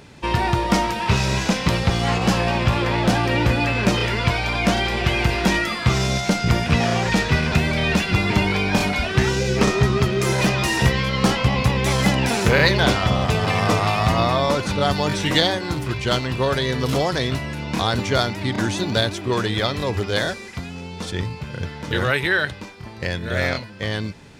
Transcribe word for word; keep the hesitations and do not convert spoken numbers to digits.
Hey now, it's time once again for John and Gordy in the morning. I'm John Peterson. That's Gordy Young over there. See, right You're right here. And here I am. Uh, and